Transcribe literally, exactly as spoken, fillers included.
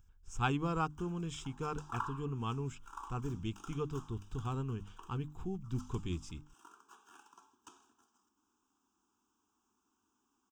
Cyber আক্রমণের শিকার এতজন মানুষ তাদের ব্যক্তিগত তথ্য হারানোয় আমি খুব দুঃখ পেয়েছি।